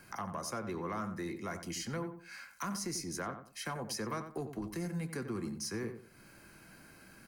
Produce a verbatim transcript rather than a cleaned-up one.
ambasadei Olandei la Chișinău, am sesizat și am observat o puternică dorință